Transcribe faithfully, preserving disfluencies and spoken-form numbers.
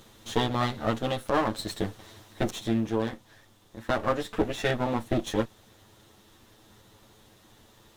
show you my Arduino firearm system. Hope you did enjoy it. In fact, I'll just quickly show you one more feature.